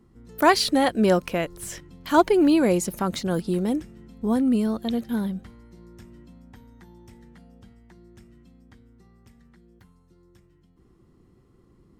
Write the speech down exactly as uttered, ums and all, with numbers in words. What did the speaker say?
FreshNet Meal Kits, helping me raise a functional human, one meal at a time.